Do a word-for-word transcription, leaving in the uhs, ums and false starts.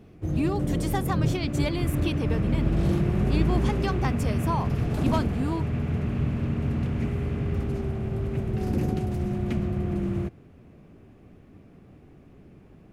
뉴욕 주지사 사무실 젤렌스키 대변인은 일부 환경단체에서 이번 뉴욕